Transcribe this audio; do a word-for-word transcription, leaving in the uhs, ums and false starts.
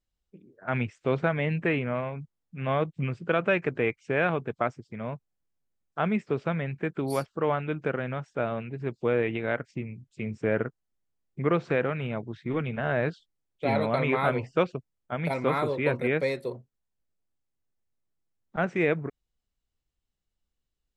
amistosamente y no, no, no se trata de que te excedas o te pases, sino amistosamente tú vas probando el terreno hasta donde se puede llegar sin, sin ser grosero ni abusivo ni nada de eso, Claro, sino ami- calmado, amistoso, amistoso, calmado, sí, con así es, respeto. así es, bro.